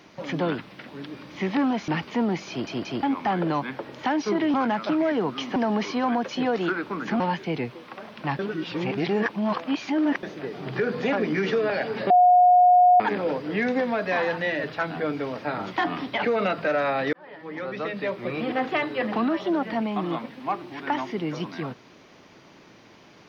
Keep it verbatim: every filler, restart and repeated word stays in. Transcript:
集い、スズムシ、マツムシ、タンタンのさん種類の鳴き声を基礎の虫を持ち寄り、その合わせる鳴きセルルゴイスム全部優勝だから。でも夕べまではねチャンピオンでもさ、今日になったら予備選でこの日のために孵化する時期を